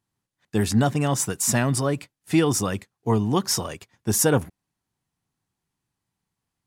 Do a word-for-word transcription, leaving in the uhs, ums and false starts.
There's nothing else that sounds like, feels like, or looks like the set of